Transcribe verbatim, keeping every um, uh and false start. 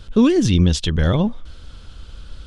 Who is he, Mister Barrel?